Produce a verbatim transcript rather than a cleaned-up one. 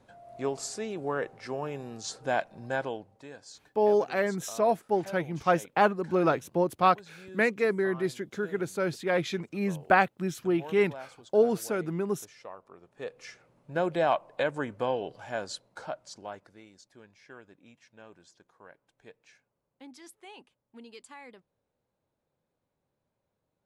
You'll see where it joins that metal disc. Ball and softball taking place out at the Blue Lake Sports Park. Mount Gambier District Cricket Association is back this weekend. Also, the Millers. The sharper the pitch. No doubt every bowl has cuts like these to ensure that each note is the correct pitch. And just think, when you get tired of